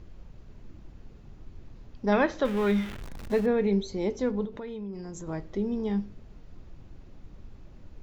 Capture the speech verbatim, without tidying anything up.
Давай с тобой договоримся, я тебя буду по имени называть, ты меня.